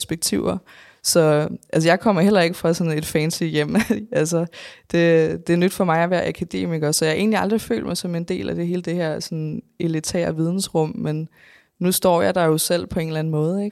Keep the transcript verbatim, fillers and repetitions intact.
perspektiver. Så altså, jeg kommer heller ikke fra sådan et fancy hjem. altså, det, det er nyt for mig at være akademiker, så jeg har egentlig aldrig følt mig som en del af det hele det her sådan elitære vidensrum, men nu står jeg der jo selv på en eller anden måde, ikke?